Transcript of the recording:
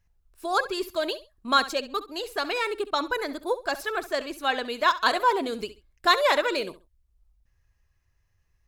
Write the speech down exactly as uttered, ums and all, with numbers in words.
Phone తీసుకొని మా చెక్బుక్ని సమయానికి పంపనందుకు కస్టమర్ సర్వీస్ వాళ్ళ మీద అరవాలని ఉంది, కానీ అరవలేను.